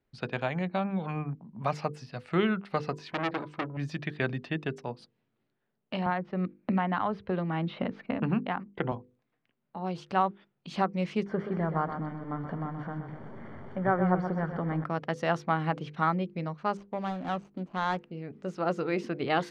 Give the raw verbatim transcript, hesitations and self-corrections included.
Seid ihr reingegangen und was hat sich erfüllt? Was hat sich weniger erfüllt? Wie sieht die Realität jetzt aus? Ja, also in meiner Ausbildung meinst du jetzt, gell? Mhm, Ja. genau. Oh, ich glaube, ich habe mir viel zu viele Erwartungen gemacht am Anfang. Ich glaube, ich habe so gedacht, oh mein Gott. Also erstmal hatte ich Panik wie noch was vor meinem ersten Tag. Ich- Das war so wirklich so die erste